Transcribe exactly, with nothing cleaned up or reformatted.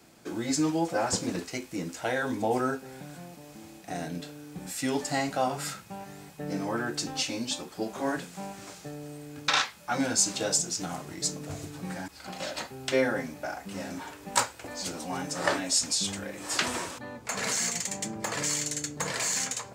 reasonable to ask me to take the entire motor and fuel tank off in order to change the pull cord? I'm going to suggest it's not reasonable. Okay, put that bearing back in so it lines up nice and straight.